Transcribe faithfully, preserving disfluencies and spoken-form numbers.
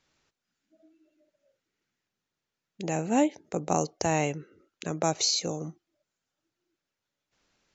давай поболтаем обо всем